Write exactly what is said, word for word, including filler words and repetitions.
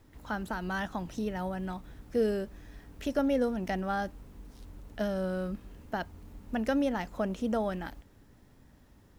ความสามารถของพี่แล้ววันเนาะคือพี่ก็ไม่รู้เหมือนกันว่าเออแบบมันก็มีหลายคนที่โดนอะ